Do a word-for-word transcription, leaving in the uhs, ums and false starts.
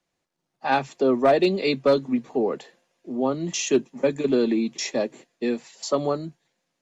After writing a bug report, one should regularly check if someone